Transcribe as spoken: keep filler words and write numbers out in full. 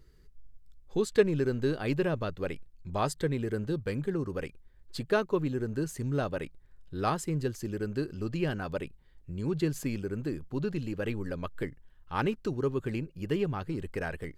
ஹூஸ்டனிலிருந்து ஐதராபாத் வரை, பாஸ்டனிலிருந்து பெங்களூரு வரை, சிக்காகோவிலிருந்து சிம்லா வரை, லாஸ் ஏஞ்சல்ஸிலிருந்து லுதியானா வரை, நியூ ஜெர்சியிலிருந்து புதுதில்லி வரை உள்ள மக்கள் அனைத்து உறவுகளின் இதயமாக இருக்கிறார்கள்.